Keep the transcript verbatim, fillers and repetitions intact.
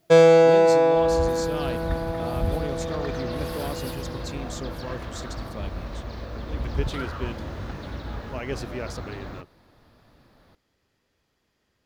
Wins and losses aside, uh, Morty, I'll start with you. What are your thoughts on just the team so far through sixty-five games? I think the pitching has been, well, I guess if you ask somebody in the